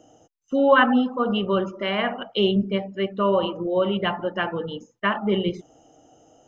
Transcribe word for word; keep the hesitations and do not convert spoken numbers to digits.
Fu amico di Voltaire e interpretò i ruoli da protagonista delle sue opere.